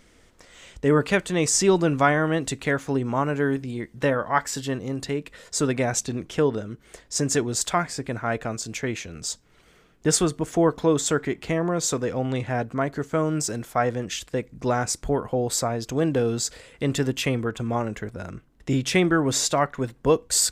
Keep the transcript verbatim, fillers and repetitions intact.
They were kept in a sealed environment to carefully monitor the, their oxygen intake so the gas didn't kill them, since it was toxic in high concentrations. This was before closed-circuit cameras, so they only had microphones and five inch thick glass porthole-sized windows into the chamber to monitor them. The chamber was stocked with books,